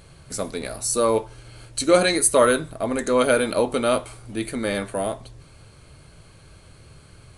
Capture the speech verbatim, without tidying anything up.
something else. So to go ahead and get started, I'm going to go ahead and open up the command prompt.